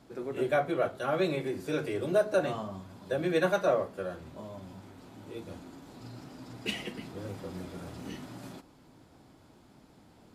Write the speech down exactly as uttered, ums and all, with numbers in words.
එතකොට ඒක අපි ප්‍රඥාවෙන් ඒක ඉස්සෙල්ලා තේරුම් ගත්තානේ. දැන් මේ වෙන කතාවක් කරන්නේ. ආ. ඒක.